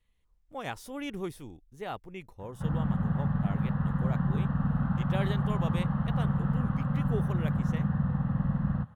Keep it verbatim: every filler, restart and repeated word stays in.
মই আচৰিত হৈছো যে আপুনি ঘৰ চলোৱা মানুহক টাৰ্গেট নকৰাকৈ ডিটাৰজেণ্টৰ বাবে এটা নতুন বিক্ৰী কৌশল ৰাখিছে।